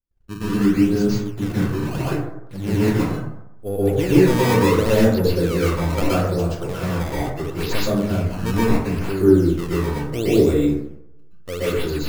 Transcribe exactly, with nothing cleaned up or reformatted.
Well, we give the examples that are on psychological conflict, but there's sometimes moving through the employee versus